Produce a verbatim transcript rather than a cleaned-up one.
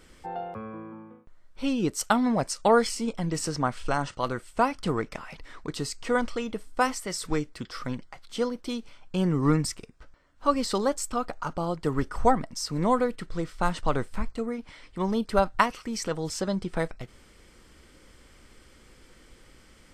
Hey, it's AllenWhattsRC, and this is my Flash Plotter Factory Guide, which is currently the fastest way to train agility in RuneScape. Okay, so let's talk about the requirements. So in order to play Flash Plotter Factory, you will need to have at least level seventy-five